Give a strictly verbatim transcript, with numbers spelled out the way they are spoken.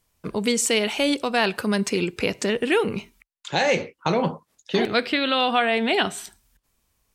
Och vi säger hej och välkommen till Peter Rung. Hej, hallå, kul. Hej, vad kul att ha dig med oss.